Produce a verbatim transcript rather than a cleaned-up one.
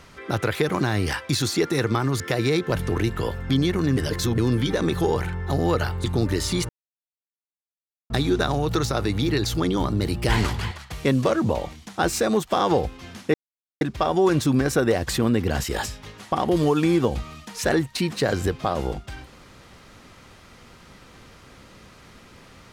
La trajeron a ella y sus siete hermanos Calle y Puerto Rico vinieron en de una vida mejor. Ahora, el congresista ayuda a otros a vivir el sueño americano. En Butterball, hacemos pavo. El pavo en su mesa de acción de gracias. Pavo molido. Salchichas de pavo.